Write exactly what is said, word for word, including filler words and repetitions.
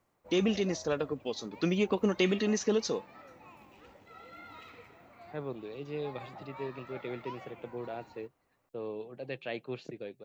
Table tennis খেলাটা খুব পছন্দ। তুমি কি কখনো টেবিল টেনিস খেলেছো? হ্যাঁ বন্ধু, এই যে ভার্সিটিতে কিন্তু টেবিল টেনিসের একটা বোর্ড আছে, তো ওটাতে ট্রাই করছি কয়েকবার।